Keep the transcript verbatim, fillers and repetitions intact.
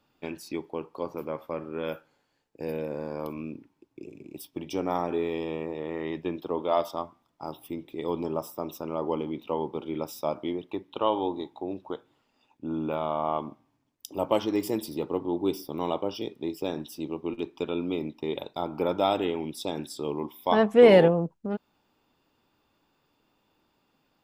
pensi o qualcosa da far ehm, sprigionare dentro casa affinché, o nella stanza nella quale mi trovo per rilassarmi, perché trovo che comunque la, la pace dei sensi sia proprio questo, no? La pace dei sensi, proprio letteralmente, aggradare un senso, È l'olfatto. vero,